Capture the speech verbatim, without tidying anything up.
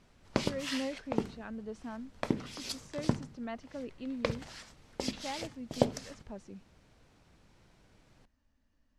There is no creature under the sun which is so systematically ill-used and carelessly treated as pussy.